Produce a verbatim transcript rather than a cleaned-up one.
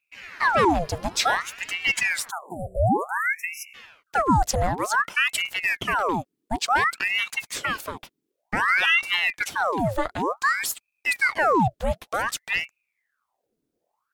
Random choice between the stores. The watermill was a project for the coal, which meant a lot of traffic. Right hand over and first is the only brick which